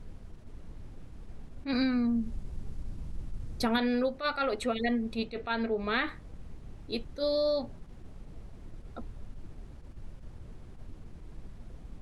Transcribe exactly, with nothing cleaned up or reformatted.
Mm-mm. Jangan lupa kalau jualan di depan rumah itu